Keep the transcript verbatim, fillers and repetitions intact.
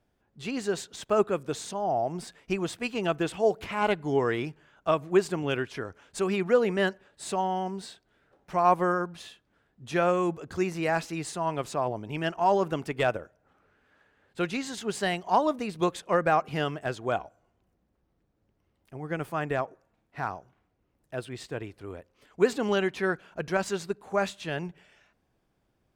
Jesus spoke of the Psalms. He was speaking of this whole category of wisdom literature. So he really meant Psalms, Proverbs, Job, Ecclesiastes, Song of Solomon. He meant all of them together. So Jesus was saying all of these books are about him as well. And we're going to find out how as we study through it. Wisdom literature addresses the question,